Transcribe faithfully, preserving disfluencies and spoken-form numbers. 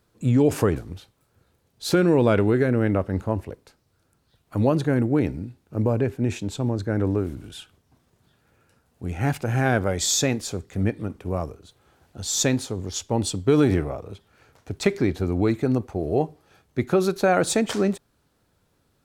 your freedoms, sooner or later we're going to end up in conflict. And one's going to win, and by definition someone's going to lose. We have to have a sense of commitment to others, a sense of responsibility to others, particularly to the weak and the poor, because it's our essential interest.